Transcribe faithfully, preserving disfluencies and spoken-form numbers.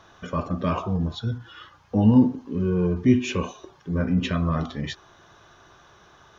təşkilatına daxil olması onun bir çox imkanlarını genişləndirir.